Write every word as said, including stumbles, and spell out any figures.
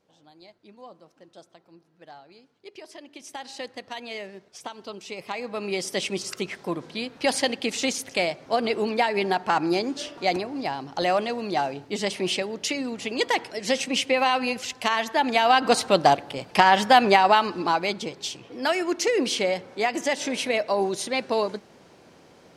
No nie? I młodo w ten czas taką wybrali. I piosenki starsze, te panie stamtąd przyjechają, bo my jesteśmy z tych kurpi. Piosenki wszystkie, one umiały na pamięć. Ja nie umiałam, ale one umiały. I żeśmy się uczyli, uczyli. Nie tak, żeśmy śpiewały, każda miała gospodarkę. Każda miała małe dzieci. No i uczyłem się, jak zeszłyśmy o ósmej po